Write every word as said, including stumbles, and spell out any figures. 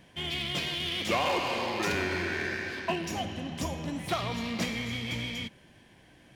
Zombie! A walking, talking zombie!